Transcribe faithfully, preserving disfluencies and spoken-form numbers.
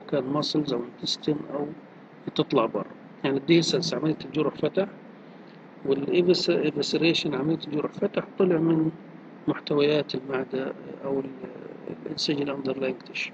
كان ماسلز أو انتستين أو تطلع برا. يعني الديسنس عملية الجرح فتح، والإيفسريشن عملية الجرح فتح طلع من محتويات المعدة أو الانسجن أندرلاين تيشو.